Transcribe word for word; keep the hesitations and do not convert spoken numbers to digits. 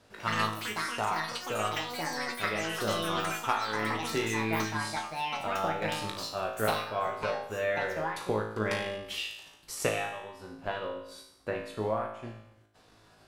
Pump, stop, stop. I got some uh, power ring tubes. Uh, I got some uh, drop bars up there, torque wrench, saddles and pedals. Thanks for watching.